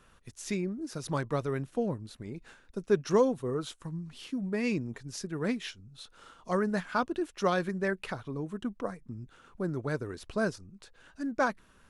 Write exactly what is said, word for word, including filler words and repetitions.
It seems, as my brother informs me, that the drovers, from humane considerations, are in the habit of driving their cattle over to Brighton when the weather is pleasant, and back